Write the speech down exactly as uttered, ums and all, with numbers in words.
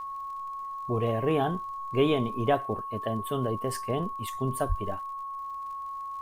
Gure herrian gehien irakur eta entzun daitezkeen hizkuntzak dira.